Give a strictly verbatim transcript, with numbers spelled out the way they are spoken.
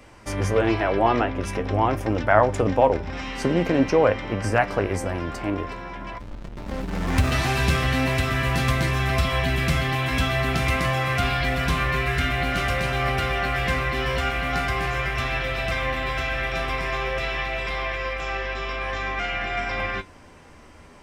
is learning how winemakers get wine from the barrel to the bottle so that you can enjoy it exactly as they intended.